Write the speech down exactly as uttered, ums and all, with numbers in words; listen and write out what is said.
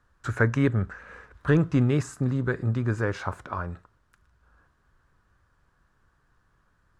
zu vergeben, bringt die Nächstenliebe in die Gesellschaft ein.